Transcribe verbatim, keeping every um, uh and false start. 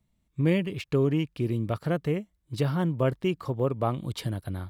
ᱢᱮᱰᱥᱴᱳᱨᱤ ᱠᱤᱨᱤᱧ ᱵᱟᱠᱷᱨᱟᱛᱮ ᱡᱟᱦᱟᱸᱱ ᱵᱟᱹᱲᱛᱤ ᱠᱷᱚᱵᱚᱨ ᱵᱟᱝ ᱩᱪᱷᱟᱹᱱ ᱟᱠᱟᱱᱟ ᱾